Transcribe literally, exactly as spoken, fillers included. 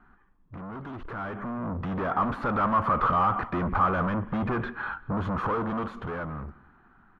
Die Möglichkeiten, die der Amsterdamer Vertrag dem Parlament bietet, müssen voll genutzt werden.